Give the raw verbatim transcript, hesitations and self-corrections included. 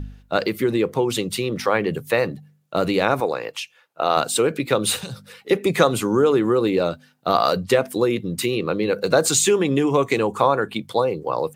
uh, if you're the opposing team trying to defend uh, the Avalanche. Uh, so it becomes it becomes really, really a, a depth-laden team. I mean, that's assuming Newhook and O'Connor keep playing well. If